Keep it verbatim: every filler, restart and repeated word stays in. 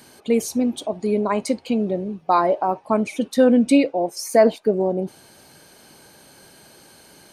replacement of the United Kingdom by a confraternity of self-governing